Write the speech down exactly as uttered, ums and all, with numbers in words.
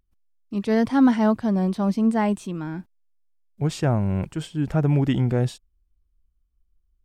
你觉得他们还有可能重新在一起吗？我想就是他的目的应该是